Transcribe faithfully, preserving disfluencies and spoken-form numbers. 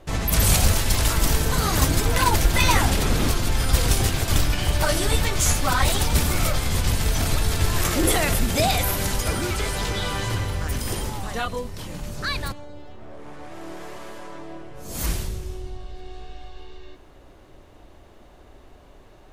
Double kill. I'm up.